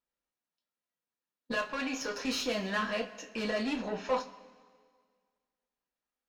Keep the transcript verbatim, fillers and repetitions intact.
La police autrichienne l'arrête et la livre aux forces.